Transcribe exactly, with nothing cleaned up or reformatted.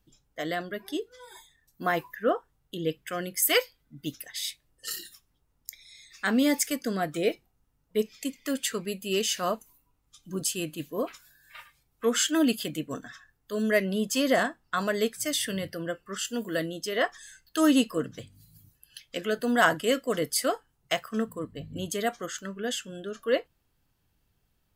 তাহলে আমরা কি মাইক্রো ইলেকট্রনিক্সের বিকাশ। আমি আজকে তোমাদের ব্যক্তিত্ব ছবি দিয়ে সব বুঝিয়ে দিব, প্রশ্ন লিখে দিব না। তোমরা নিজেরা আমার লেকচার শুনে তোমরা প্রশ্নগুলো নিজেরা তৈরি করবে। এগুলো তোমরা আগেও করেছো, এখনো করবে। নিজেরা প্রশ্নগুলো সুন্দর করে